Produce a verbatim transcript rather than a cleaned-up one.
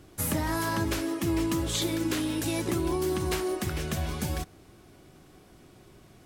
Самый лучший в мире друг.